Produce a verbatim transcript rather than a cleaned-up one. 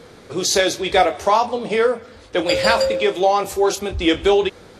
who says we've got a problem here, then we have to give law enforcement the ability